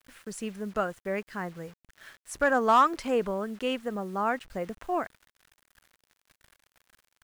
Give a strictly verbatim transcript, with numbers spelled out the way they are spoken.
received them both very kindly, spread a long table, and gave them a large plate of pork.